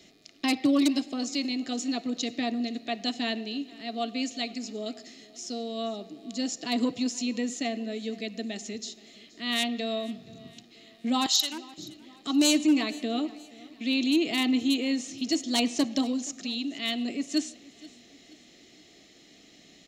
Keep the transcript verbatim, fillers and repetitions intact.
I told him the first day నేను కలిసినప్పుడు చెప్పాను నేను పెద్ద ఫ్యాన్ని. I have always liked his work. So uh, just I hope you see this and uh, you get the message. And uh, Roshan, amazing actor, really, and he is he just lights up the whole screen, and it's just